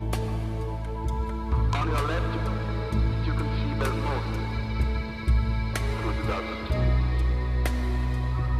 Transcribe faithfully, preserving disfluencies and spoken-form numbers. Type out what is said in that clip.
On your left, you can see Belmont through the dark.